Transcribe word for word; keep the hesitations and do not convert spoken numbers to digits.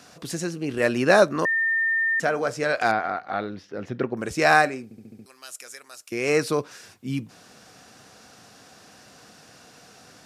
pues esa es mi realidad, ¿no? Salgo así a, a, al, al centro comercial y con más que hacer más que eso, y